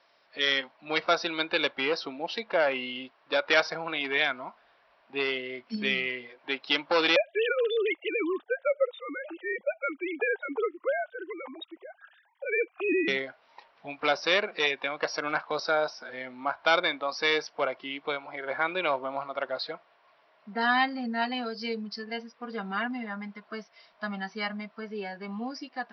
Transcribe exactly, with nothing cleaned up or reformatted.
eh, muy fácilmente le pides su música y ya te haces una idea, ¿no? De, sí. de, de quién podría ser o de quién le gusta a esta persona. Y es bastante interesante lo que puede hacer con la música. Eh, un placer, eh, tengo que hacer unas cosas eh, más tarde, entonces por aquí podemos ir dejando y nos vemos en otra ocasión. Dale, dale, oye, muchas gracias por llamarme, obviamente pues también así darme pues ideas de música.